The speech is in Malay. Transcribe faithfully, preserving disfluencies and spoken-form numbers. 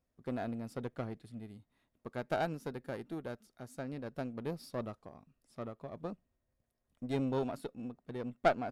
berkenaan dengan sedekah itu sendiri. Perkataan sedekah itu dat, asalnya datang kepada sedekah. Sedekah apa? Dia membawa maksud kepada empat